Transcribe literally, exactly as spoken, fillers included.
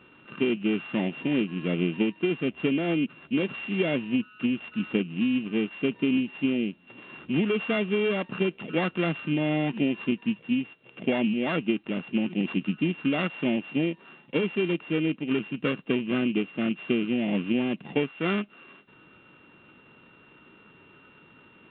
Que de chansons vous avez votées cette semaine. Merci à vous tous qui faites vivre cette émission. Vous le savez, après trois classements consécutifs, trois mois de classements consécutifs, la chanson est sélectionnée pour le Super Top vingt de fin de saison en juin prochain.